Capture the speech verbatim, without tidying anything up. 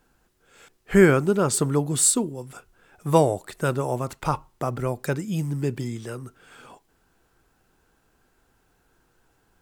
Hönorna som låg och sov vaknade av att pappa brakade in med bilen